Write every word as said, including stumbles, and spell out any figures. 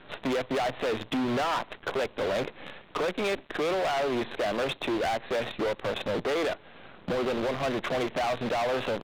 So the F B I says do not click the link. Clicking it could allow these scammers to access your personal data. More than one hundred twenty thousand dollars of